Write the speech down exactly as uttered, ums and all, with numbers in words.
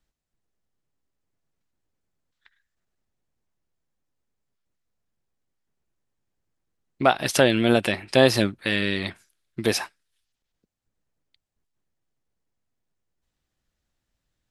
Va, está bien, me late. Entonces, em- eh, empieza.